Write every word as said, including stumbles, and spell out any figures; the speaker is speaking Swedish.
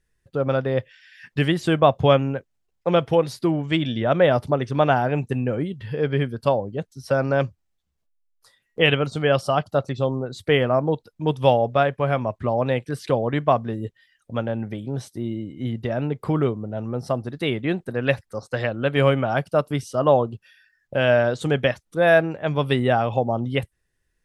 Jag menar, det, det visar ju bara på en, ja, men på en stor vilja med att man, liksom, man är inte nöjd överhuvudtaget. Sen eh, är det väl som vi har sagt att liksom, spela mot, mot Varberg på hemmaplan, egentligen ska det ju bara bli men en vinst i, i den kolumnen, men samtidigt är det ju inte det lättaste heller. Vi har ju märkt att vissa lag eh, som är bättre än, än vad vi är har man jätte